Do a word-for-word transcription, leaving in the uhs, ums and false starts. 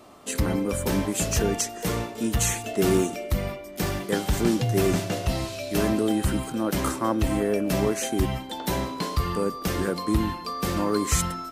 Each member from this church, each day, every day, even though if you cannot come here and worship, but you have been nourished